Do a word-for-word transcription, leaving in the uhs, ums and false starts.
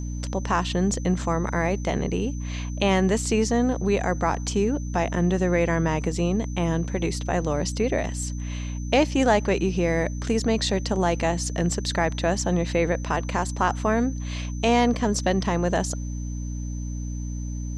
Multiple passions inform our identity, and this season we are brought to you by Under the Radar magazine and produced by Laura Studeris. If you like what you hear, please make sure to like us and subscribe to us on your favorite podcast platform, and come spend time with us